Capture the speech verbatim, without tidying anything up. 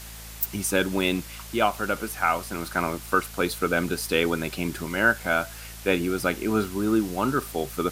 he said when he offered up his house, and it was kind of the first place for them to stay when they came to America, that he was like, it was really wonderful for the